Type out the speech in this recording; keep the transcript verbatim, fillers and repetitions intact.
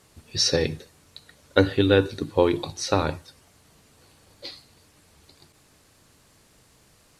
he said, and he led the boy outside.